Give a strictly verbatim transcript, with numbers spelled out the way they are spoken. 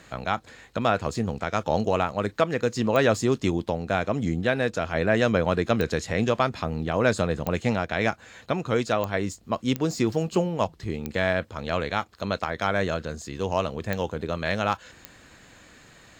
額。咁啊頭先同大家講過啦，我哋今日嘅節目咧有少少調動㗎。咁原因呢就係呢，因為我哋今日就請咗班朋友咧上嚟同我哋傾下偈㗎。咁佢就係墨爾本兆豐中樂團嘅朋友嚟㗎。咁啊大家呢有陣時都可能會聽過佢哋嘅名㗎啦。